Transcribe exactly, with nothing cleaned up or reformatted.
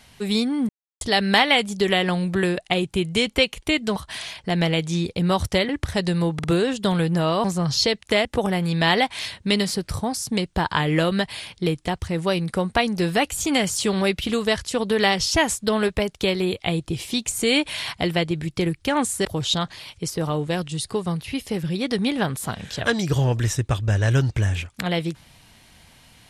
bovine. La maladie de la langue bleue a été détectée. Donc, la maladie est mortelle près de Maubeuge dans le Nord, dans un cheptel pour l'animal, mais ne se transmet pas à l'homme. L'État prévoit une campagne de vaccination. Et puis l'ouverture de la chasse dans le Pas-de-Calais a été fixée. Elle va débuter le quinze prochain et sera ouverte jusqu'au vingt-huit février deux mille vingt-cinq. Un migrant blessé par balle à Lonne-Plage. La victime